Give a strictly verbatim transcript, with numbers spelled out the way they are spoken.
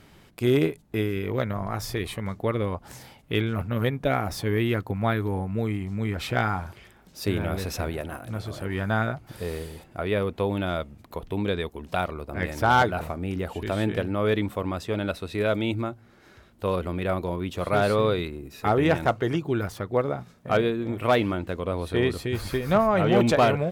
que, eh, bueno, hace, yo me acuerdo, en los noventa se veía como algo muy, muy allá. Sí, no se sabía nada. No se sabía nada. Eh, había toda una costumbre de ocultarlo también. Exacto. La familia, justamente, sí, sí. al no ver información en la sociedad misma, todos lo miraban como bicho raro. Sí, sí. y se Había tenían... hasta películas, ¿se acuerda? Había, Rain Man, ¿te acordás vos? Sí, seguro? sí, sí. No, hay, mucha, hay,